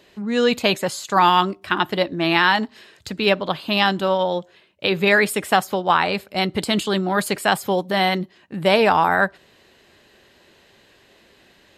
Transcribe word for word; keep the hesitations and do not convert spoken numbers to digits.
really takes a strong, confident man to be able to handle a very successful wife and potentially more successful than they are.